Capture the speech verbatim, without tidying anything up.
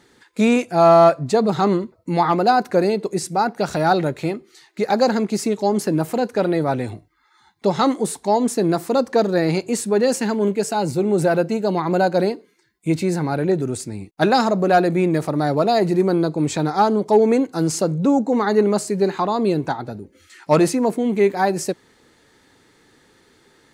कि जब हम मुआमलात करें तो इस बात का ख्याल रखें कि अगर हम किसी कौम से नफ़रत करने वाले हों तो हम उस कौम से नफ़रत कर रहे हैं, इस वजह से हम उनके साथ जुल्म ज़्यादती का मुआमला करें, ये चीज़ हमारे लिए दुरुस्त नहीं है। अल्लाह रब्बुल आलमीन ने फरमाया वला यजरिमन्नकुम शनआनु कौमिन अन सद्दूकुम अनिल मस्जिदिल हराम अन तअतदू, और इसी मफ़हूम की एक आयत से